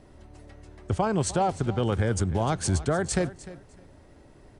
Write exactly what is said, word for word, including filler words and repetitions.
The final stop for the billet heads and blocks is Dart's Head.